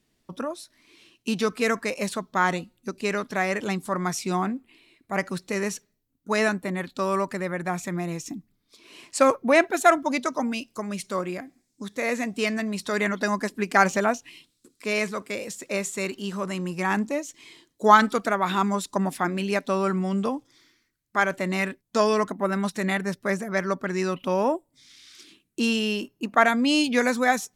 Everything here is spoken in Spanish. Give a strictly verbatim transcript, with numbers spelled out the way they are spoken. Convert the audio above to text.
nosotros, y yo quiero que eso pare. Yo quiero traer la información para que ustedes puedan tener todo lo que de verdad se merecen. So, voy a empezar un poquito con mi, con mi historia. Ustedes entienden mi historia, no tengo que explicárselas. Qué es lo que es, es ser hijo de inmigrantes, cuánto trabajamos como familia todo el mundo para tener todo lo que podemos tener después de haberlo perdido todo. Y, y para mí, yo les voy a